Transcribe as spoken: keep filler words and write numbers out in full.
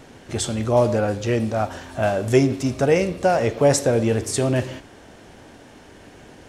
che sono i goal dell'Agenda eh, venti trenta, e questa è la direzione